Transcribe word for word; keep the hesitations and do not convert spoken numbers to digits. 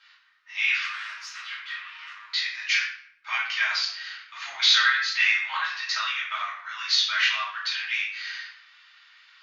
Hey friends, thanks for tuning in to the Trip podcast. Before we started today, wanted to tell you about a really special opportunity